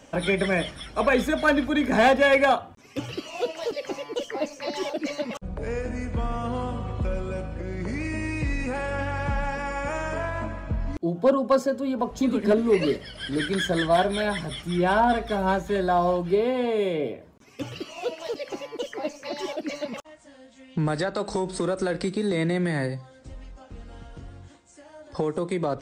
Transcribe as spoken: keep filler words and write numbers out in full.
Market में अब ऐसे पानी पूरी खाया जाएगा। तेरी बाहों तलक ही है। ऊपर ऊपर से तो ये बच्ची निकल लोगे, लेकिन सलवार में हथियार कहाँ से लाओगे? मजा तो खूबसूरत लड़की की लेने में है, फोटो की बात